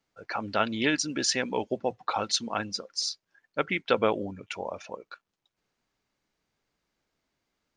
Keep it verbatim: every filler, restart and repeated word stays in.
kam Danielsen bisher im Europapokal zum Einsatz. Er blieb dabei ohne Torerfolg.